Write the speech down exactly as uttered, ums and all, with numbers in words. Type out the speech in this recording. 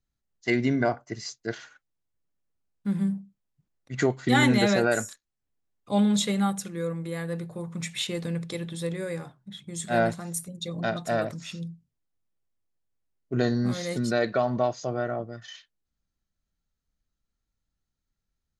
Sevdiğim bir aktristir. Hı hı. Birçok Yani filmini de severim. evet. Onun şeyini hatırlıyorum bir yerde bir korkunç bir şeye dönüp geri düzeliyor ya. Yüzüklerin Evet. Efendisi deyince onu E- hatırladım evet. şimdi. Kulenin Öyle. üstünde Gandalf'la beraber.